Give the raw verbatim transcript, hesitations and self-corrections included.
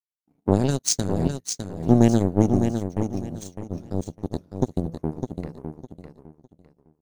While outside, while outside, you men are ready, men are ready, men are ready how to put a cooking together.